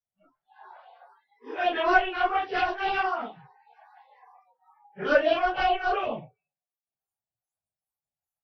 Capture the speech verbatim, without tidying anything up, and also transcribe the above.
ఎవరిని నమ్మని చేస్తాయా ఈరోజు ఏమంటా ఉన్నారు?